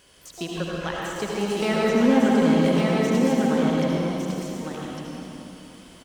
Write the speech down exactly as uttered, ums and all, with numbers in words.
Be perplexed if the affair is never landed, the affair is never landed.